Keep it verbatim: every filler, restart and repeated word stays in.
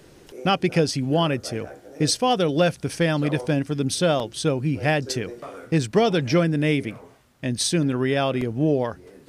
Not because he wanted to. His father left the family to fend for themselves, so he had to. His brother joined the Navy, and soon the reality of war